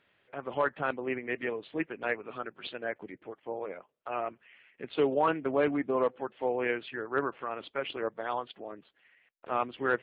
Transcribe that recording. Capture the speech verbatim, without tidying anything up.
I have a hard time believing they'd be able to sleep at night with a one hundred percent equity portfolio. Um, and so one, the way we build our portfolios here at Riverfront, especially our balanced ones, um, is where if